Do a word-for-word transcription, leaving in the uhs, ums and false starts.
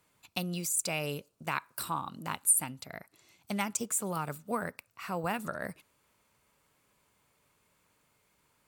and you stay that calm, that center. And that takes a lot of work. However,